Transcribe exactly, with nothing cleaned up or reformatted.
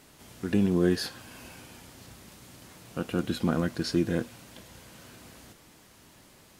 But anyways, I thought just might like to see that.